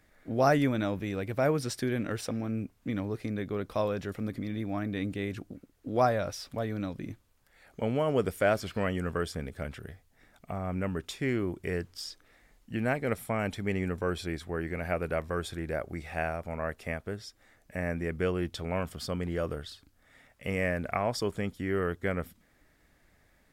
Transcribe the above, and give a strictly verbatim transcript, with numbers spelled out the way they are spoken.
why U N L V? Like, if I was a student or someone, you know, looking to go to college or from the community wanting to engage, why us? Why U N L V? Well, one, we're the fastest growing university in the country. Um, number two, it's you're not going to find too many universities where you're going to have the diversity that we have on our campus and the ability to learn from so many others. And I also think you're going to